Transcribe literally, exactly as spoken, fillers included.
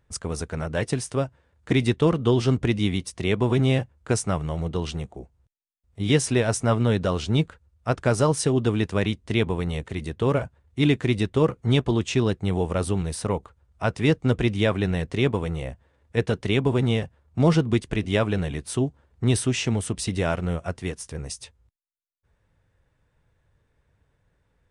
законодательства, кредитор должен предъявить требования к основному должнику. Если основной должник отказался удовлетворить требования кредитора или кредитор не получил от него в разумный срок ответ на предъявленное требование, это требование может быть предъявлено лицу, несущему субсидиарную ответственность.